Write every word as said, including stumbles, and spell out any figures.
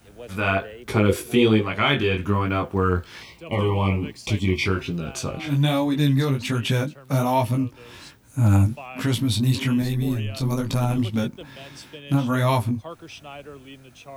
that kind of feeling like I did growing up where everyone took you to church and that such? No, we didn't go to church that, that often. Uh, Christmas and Easter maybe and some other times, but not very often.